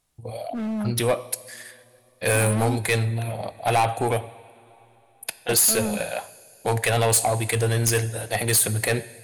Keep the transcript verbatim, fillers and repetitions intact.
وعندي وقت آه، تمام. ممكن آه، ألعب كورة. بس امم. آه، ممكن أنا وأصحابي كده ننزل نحجز في مكان